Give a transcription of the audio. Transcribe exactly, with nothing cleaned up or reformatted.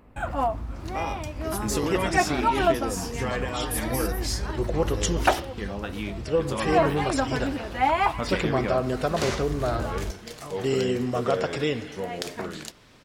Oh. And so we want to see if it's dried out and works. Here, I'll let you. Okay, here we go. Di Magata Crane.